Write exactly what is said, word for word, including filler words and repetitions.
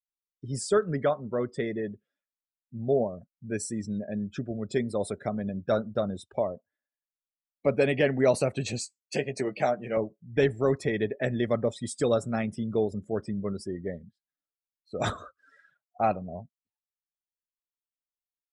he's certainly gotten rotated more this season, and Choupo-Moting's also come in and done done his part. But then again, we also have to just take into account, you know, they've rotated and Lewandowski still has nineteen goals in fourteen Bundesliga games. So, I don't know.